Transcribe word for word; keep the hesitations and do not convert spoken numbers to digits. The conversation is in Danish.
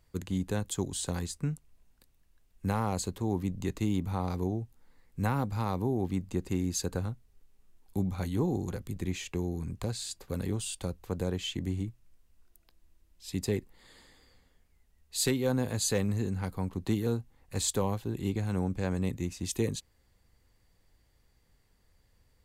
Bhagavad Gita to seksten. Na sato vidyate bhavo, na bhavo vidyate sata, ubhayor apidrishton tastvanayostatvadarshibhi. Citat. Seerne af sandheden har konkluderet, at stoffet ikke har nogen permanent eksistens,